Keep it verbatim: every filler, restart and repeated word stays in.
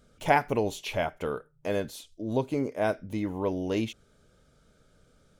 Capitals chapter, and it's looking at the relation